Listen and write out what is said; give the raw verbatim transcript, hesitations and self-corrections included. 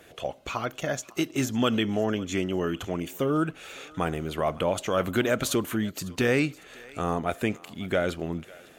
Talk podcast. It is Monday morning, January twenty-third. My name is Rob Doster. I have a good episode for you today. Um, I think you guys will